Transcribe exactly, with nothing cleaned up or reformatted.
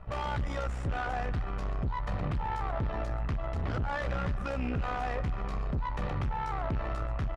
by your side, light up the night.